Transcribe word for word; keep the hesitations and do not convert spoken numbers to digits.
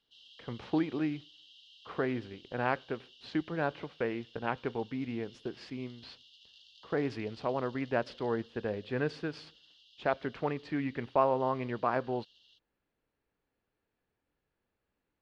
completely crazy, an act of supernatural faith, an act of obedience that seems crazy. And so I want to read that story today. Genesis chapter twenty-two, you can follow along in your Bibles.